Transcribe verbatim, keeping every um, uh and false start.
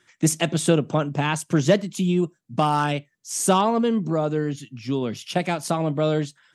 This episode of Punt and Pass presented to you by Solomon Brothers Jewelers. Check out Solomon Brothers